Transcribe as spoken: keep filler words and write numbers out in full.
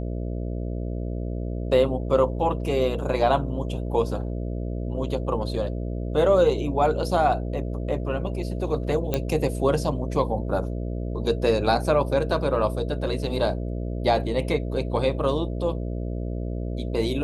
Temu, pero porque regalan muchas cosas, muchas promociones. Pero eh, igual, o sea, el, el problema que yo siento con Temu es que te fuerza mucho a comprar. Porque te lanza la oferta, pero la oferta te la dice, mira, ya tienes que escoger productos y pedirlo